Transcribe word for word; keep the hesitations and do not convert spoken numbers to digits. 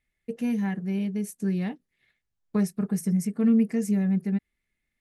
que dejar de, de estudiar, pues por cuestiones económicas y obviamente